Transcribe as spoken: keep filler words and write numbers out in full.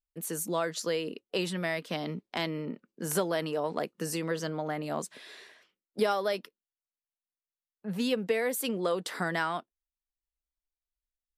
is largely Asian American and zillennial, like the Zoomers and millennials. Y'all, like, the embarrassing low turnout